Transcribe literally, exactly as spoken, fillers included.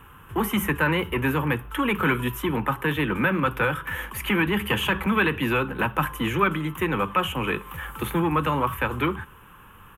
Aussi cette année et désormais tous les Call of Duty vont partager le même moteur, ce qui veut dire qu'à chaque nouvel épisode, la partie jouabilité ne va pas changer. Dans ce nouveau Modern Warfare deux,